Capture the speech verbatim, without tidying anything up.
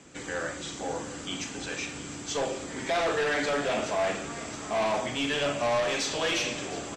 variance for each position. So we've got our bearings identified. Uh, we need an uh, installation tool.